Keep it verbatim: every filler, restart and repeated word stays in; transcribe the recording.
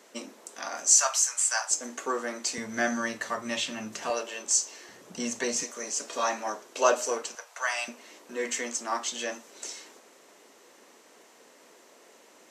uh, substance that's improving to memory, cognition, intelligence. These basically supply more blood flow to the brain, nutrients and oxygen.